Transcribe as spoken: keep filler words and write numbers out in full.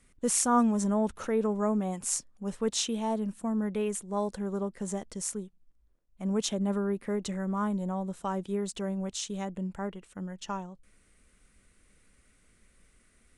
This song was an old cradle romance with which she had in former days lulled her little Cosette to sleep, and which had never recurred to her mind in all the five years during which she had been parted from her child.